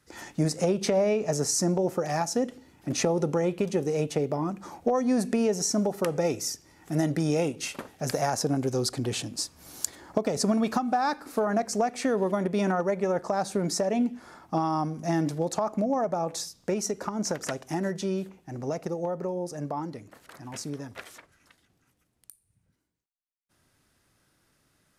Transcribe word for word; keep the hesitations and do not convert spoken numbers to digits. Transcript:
Use H A as a symbol for acid and show the breakage of the H A bond, or use B as a symbol for a base, and then B H as the acid under those conditions. Okay, so when we come back for our next lecture, we're going to be in our regular classroom setting, um, and we'll talk more about basic concepts like energy and molecular orbitals and bonding. And I'll see you then.